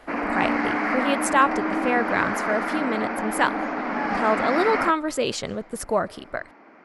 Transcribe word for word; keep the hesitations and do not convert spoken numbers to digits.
quietly, for he had stopped at the fairgrounds for a few minutes himself, and held a little conversation with the scorekeeper.